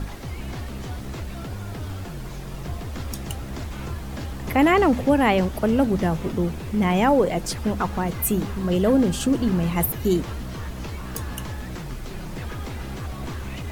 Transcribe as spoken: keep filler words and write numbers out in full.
Ƙananan korayen ƙwallo guda huɗu na yawo a cikin akwati mai launin shuɗi mai haske.